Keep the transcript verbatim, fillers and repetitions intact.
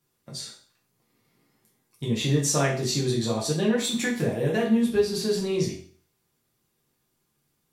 You know, she did cite that she was exhausted, and there's some truth to that. That news business isn't easy.